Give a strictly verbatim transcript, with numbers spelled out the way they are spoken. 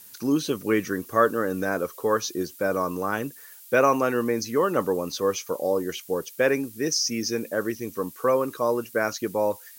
exclusive wagering partner, and that, of course, is BetOnline. BetOnline remains your number one source for all your sports betting this season. Everything from pro and college basketball